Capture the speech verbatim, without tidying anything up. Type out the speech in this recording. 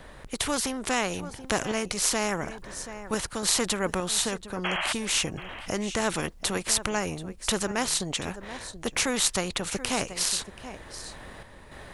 It was in vain that Lady Sarah, with considerable circumlocution, endeavoured to explain to the messenger the true state of the case.